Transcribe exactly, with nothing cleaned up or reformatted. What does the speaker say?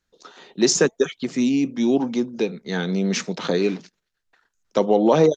لسه الضحك فيه بيور جدا، يعني مش متخيل. طب والله